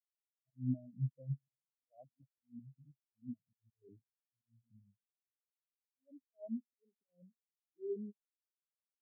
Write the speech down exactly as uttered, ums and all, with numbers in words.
Então, eu acho que é muito interessante.